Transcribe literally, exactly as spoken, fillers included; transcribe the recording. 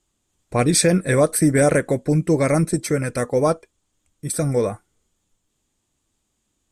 Parisen ebatzi beharreko puntu garrantzitsuenetako bat izango da.